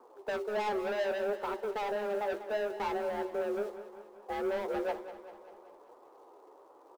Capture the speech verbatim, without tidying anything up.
क्योंकि यार ये काफ़ी सारे मतलब इतने सारे ऐसे हैं जो मतलब